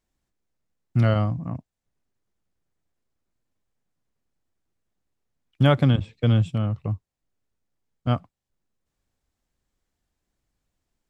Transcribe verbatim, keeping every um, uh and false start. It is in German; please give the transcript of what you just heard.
Ja, ja. Ja, kenne ich, kenne ich, ja, ja, klar. Ja.